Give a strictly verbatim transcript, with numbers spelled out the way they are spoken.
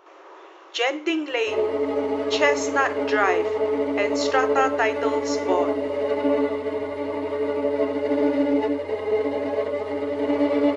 Genting Lane, Chestnut Drive, and Strata Titles Board.